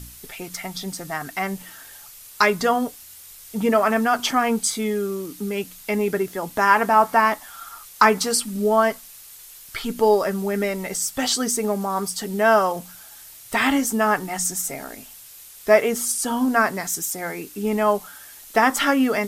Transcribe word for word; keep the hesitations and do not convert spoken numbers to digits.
pay attention to them. And I don't, you know, and I'm not trying to make anybody feel bad about that. I just want people and women, especially single moms, to know that is not necessary. That is so not necessary. You know, that's how you end